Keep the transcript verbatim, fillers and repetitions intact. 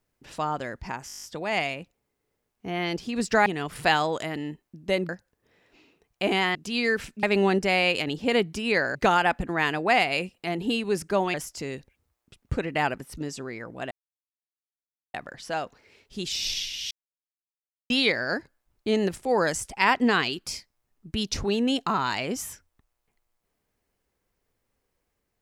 father passed away, and he was driving, you know, fell and then and deer driving one day, and he hit a deer, got up and ran away, and he was going to put it out of its misery or whatever. So he shot deer in the forest at night between the eyes.